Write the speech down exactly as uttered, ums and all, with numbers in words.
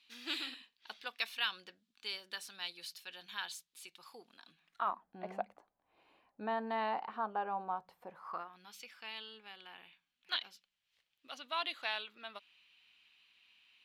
Att plocka fram det, det, det som är just för den här situationen. Ja, mm. exakt. Men eh, handlar det om att försköna sig själv eller? Nej, alltså, alltså var dig själv men var...